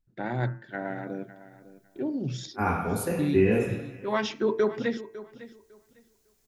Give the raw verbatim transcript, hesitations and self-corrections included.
Tá, cara. Eu não Ah, com sei. certeza. Eu acho, eu, eu prefiro.